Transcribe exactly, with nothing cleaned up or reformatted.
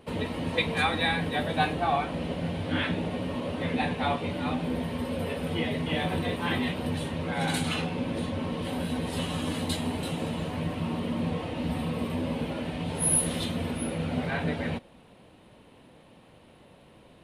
thịt áo nha, giờ cái đánh sao ạ? Cái đánh sao thịt áo, chia chia nó thấy hai nhé. À. Đó,